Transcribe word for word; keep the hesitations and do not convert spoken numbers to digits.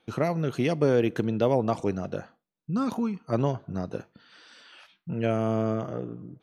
равных я бы рекомендовал нахуй надо. Нахуй оно надо.